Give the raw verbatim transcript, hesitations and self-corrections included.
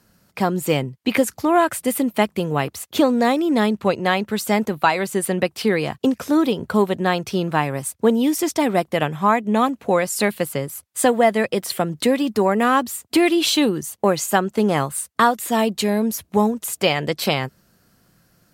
comes in because Clorox disinfecting wipes kill ninety-nine point nine percent of viruses and bacteria, including covid nineteen virus, when used as directed on hard, non-porous surfaces. So whether it's from dirty doorknobs, dirty shoes, or something else, outside germs won't stand a chance.